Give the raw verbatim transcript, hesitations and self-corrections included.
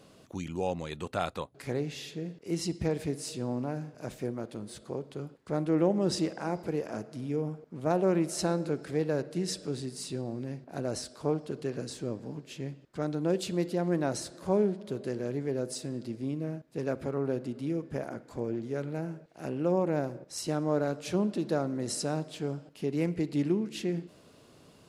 cui l'uomo è dotato, cresce e si perfeziona, afferma Don Scotto, quando l'uomo si apre a Dio, valorizzando quella disposizione all'ascolto della sua voce. Quando noi ci mettiamo in ascolto della rivelazione divina, della parola di Dio per accoglierla, allora siamo raggiunti dal messaggio che riempie di luce